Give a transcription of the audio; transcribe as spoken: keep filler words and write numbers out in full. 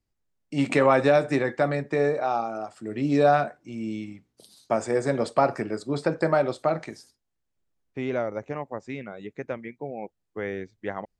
y que vayas directamente a Florida y pasees en los parques. ¿Les gusta el tema de los parques? Sí, la verdad es que nos fascina y es que también como pues viajamos